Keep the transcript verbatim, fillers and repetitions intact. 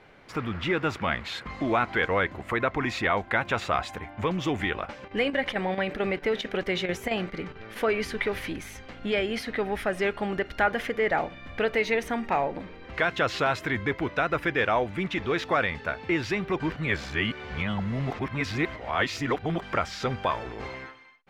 Do Dia das Mães. O ato heróico foi da policial Kátia Sastre. Vamos ouvi-la. Lembra que a mamãe prometeu te proteger sempre? Foi isso que eu fiz. E é isso que eu vou fazer como deputada federal. Proteger São Paulo. Kátia Sastre, deputada federal vinte e dois quarenta. Exemplo para São Paulo.